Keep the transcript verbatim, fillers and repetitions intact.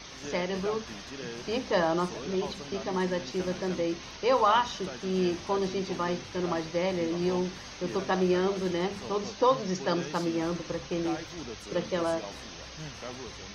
cérebro fica, a nossa mente fica mais ativa também. Eu acho que quando a gente vai ficando mais velha, e eu eu estou caminhando, né? Todos, todos estamos caminhando para aquele, para aquela